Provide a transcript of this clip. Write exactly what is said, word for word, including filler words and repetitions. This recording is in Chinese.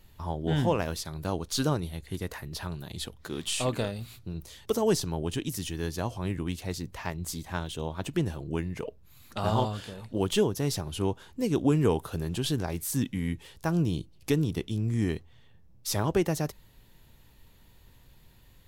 然后我后来有想到，我知道你还可以再弹唱哪一首歌曲。OK， 嗯，不知道为什么，我就一直觉得，只要黄义儒一开始弹吉他的时候，他就变得很温柔。然后我就有在想说，那个温柔可能就是来自于当你跟你的音乐想要被大家